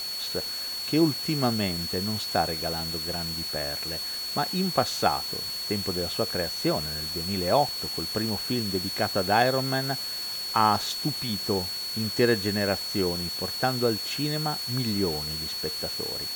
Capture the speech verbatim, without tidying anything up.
che ultimamente non sta regalando grandi perle, ma in passato, tempo della sua creazione, nel duemilaotto, col primo film dedicato ad Iron Man, ha stupito intere generazioni, portando al cinema milioni di spettatori.